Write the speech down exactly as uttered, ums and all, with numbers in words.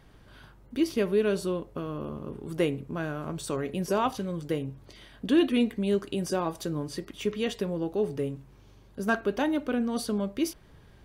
Після виразу uh, в день, I'm sorry, in the afternoon в день. Do you drink milk in the afternoon? Чи п'єш ти молоко в день? Знак питання переносимо після